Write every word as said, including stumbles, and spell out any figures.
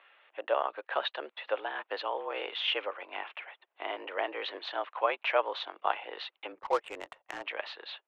A dog accustomed to the lap is always shivering after it, and renders himself quite troublesome by his importunate addresses.